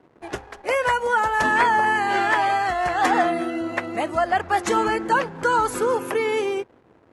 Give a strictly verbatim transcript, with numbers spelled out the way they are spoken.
Me duele el pecho de tanto sufrir.